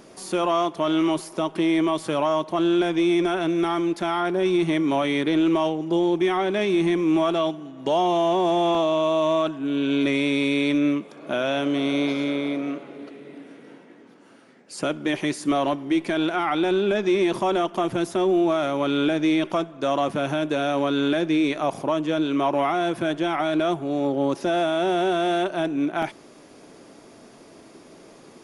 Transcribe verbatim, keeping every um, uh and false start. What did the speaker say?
الصراط المستقيم صراط الذين أنعمت عليهم غير المغضوب عليهم ولا الضالين آمين. سبح اسم ربك الأعلى الذي خلق فسوى والذي قدر فهدى والذي أخرج المرعى فجعله غثاء أحوى